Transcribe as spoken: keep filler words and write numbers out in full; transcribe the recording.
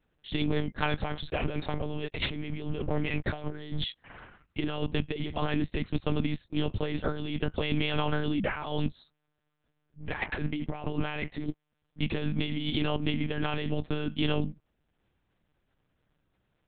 seeing where Kyle Clarkson's got to talk a little bit, actually maybe a little bit more man coverage. You know, they, they get behind the sticks with some of these, you know, plays early. They're playing man on early downs. That could be problematic too, because maybe, you know, maybe they're not able to, you know,